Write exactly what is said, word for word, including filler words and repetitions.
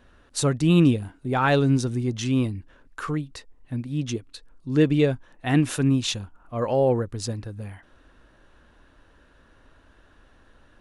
Sardinia, the islands of the Aegean, Crete and Egypt, Libya and Phoenicia are all represented there.